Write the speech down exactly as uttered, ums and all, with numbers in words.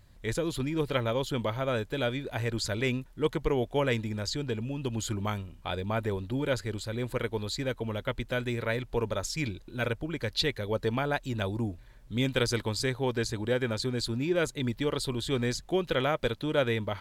Estados Unidos trasladó su embajada de Tel Aviv a Jerusalén, lo que provocó la indignación del mundo musulmán. Además de Honduras, Jerusalén fue reconocida como la capital de Israel por Brasil, la República Checa, Guatemala y Nauru. Mientras el Consejo de Seguridad de Naciones Unidas emitió resoluciones contra la apertura de embajadas